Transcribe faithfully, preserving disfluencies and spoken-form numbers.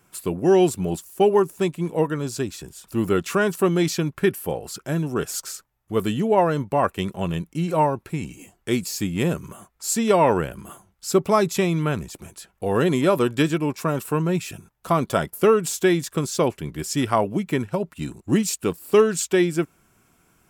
the world's most forward-thinking organizations through their transformation pitfalls and risks. Whether you are embarking on an E R P, H C M, C R M, supply chain management, or any other digital transformation, contact Third Stage Consulting to see how we can help you reach the third stage of